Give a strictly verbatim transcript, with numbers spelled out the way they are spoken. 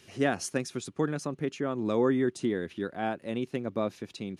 Yes, thanks for supporting us on Patreon. Lower your tier. If you're at anything above fifteen